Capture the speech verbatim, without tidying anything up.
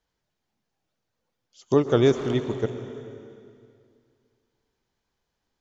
Сколько лет Филиппу Киркорову?